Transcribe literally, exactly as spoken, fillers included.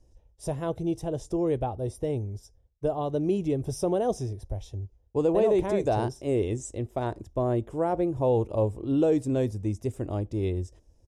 So how can you tell a story about those things that are the medium for someone else's expression? Well, the They're way they characters. do that is, in fact, by grabbing hold of loads and loads of these different ideas